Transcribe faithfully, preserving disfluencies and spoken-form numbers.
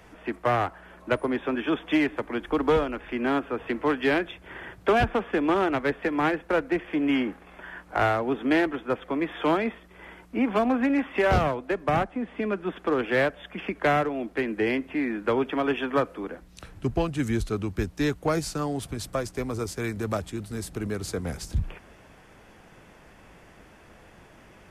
Participar da Comissão de Justiça, Política Urbana, Finanças, assim por diante. Então essa semana vai ser mais para definir ah, os membros das comissões e vamos iniciar o debate em cima dos projetos que ficaram pendentes da última legislatura. Do ponto de vista do P T, quais são os principais temas a serem debatidos nesse primeiro semestre?